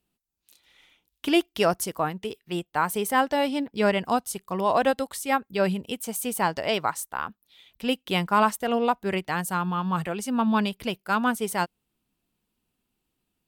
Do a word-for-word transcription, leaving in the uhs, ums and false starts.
Klikkiotsikointi viittaa sisältöihin, joiden otsikko luo odotuksia, joihin itse sisältö ei vastaa. Klikkien kalastelulla pyritään saamaan mahdollisimman moni klikkaamaan sisältöä.